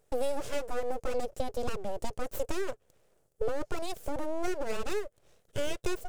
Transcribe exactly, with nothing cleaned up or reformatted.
व्यवहार गर्नुपर्ने केटीलाई भेटेपछि त म पनि फुरुङ्ग भएर आकाश